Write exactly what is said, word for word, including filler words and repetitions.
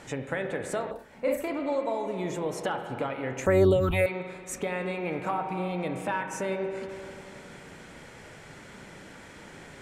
printer. So it's capable of all the usual stuff. You got your tray loading, scanning and copying and faxing.